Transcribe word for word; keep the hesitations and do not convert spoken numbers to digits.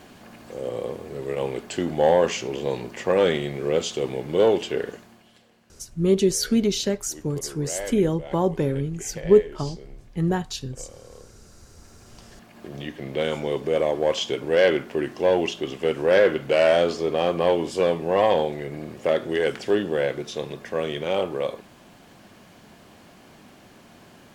Uh, there were only two marshals on the train, the rest of them were military. Major Swedish exports were steel, ball bearings, wood pulp, and matches. Uh, and you can damn well bet I watched that rabbit pretty close, because if that rabbit dies, then I know something wrong. And in fact, we had three rabbits on the train I rode.